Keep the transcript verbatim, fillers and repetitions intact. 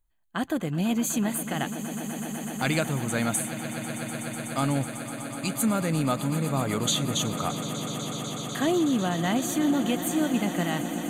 後でメールしますから。ありがとうございます。あの、いつまでにまとめればよろしいでしょうか。会議は来週の月曜日だから